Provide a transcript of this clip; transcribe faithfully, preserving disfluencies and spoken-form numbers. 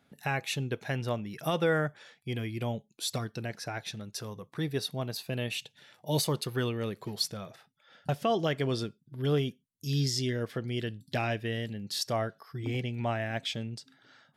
action depends on the other. You know, you don't start the next action until the previous one is finished. All sorts of really, really cool stuff. I felt like it was a really easier for me to dive in and start creating my actions